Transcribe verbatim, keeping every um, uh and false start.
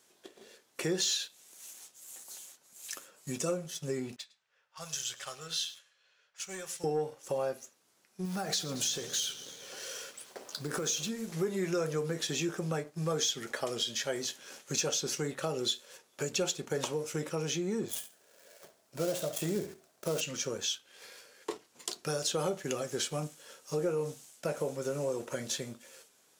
Kiss. You don't need hundreds of colours, three or four, five, maximum six. Because you, when you learn your mixes, you can make most of the colours and shades with just the three colours, but it just depends what three colours you use. But that's up to you, personal choice. But so I hope you like this one. I'll get on back on with an oil painting